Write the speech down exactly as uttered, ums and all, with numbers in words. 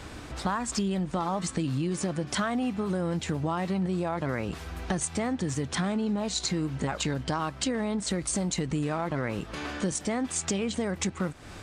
Plasty involves the use of a tiny balloon to widen the artery. A stent is a tiny mesh tube that your doctor inserts into the artery. The stent stays there to prevent